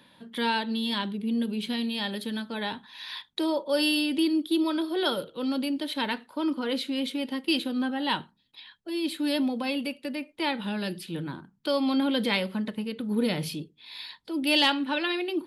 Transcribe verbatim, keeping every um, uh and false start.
টা নিয়ে আ বিভিন্ন বিষয় নিয়ে আলোচনা করা। তো ঐদিন কি মনে হলো, অন্যদিন তো সারাক্ষণ ঘরে শুয়ে, শুয়ে থাকি সন্ধ্যাবেলা। ওই শুয়ে মোবাইল দেখতে, দেখতে আর ভালো লাগছিল না। তো মনে হলো যাই ওখানটা থেকে একটু ঘুরে আসি। তো গেলাম, ভাবলাম এমনি